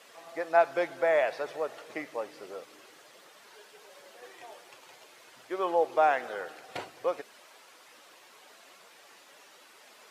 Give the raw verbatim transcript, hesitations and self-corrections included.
Getting that big bass. That's what Keith likes to do. Give it a little bang there. Look at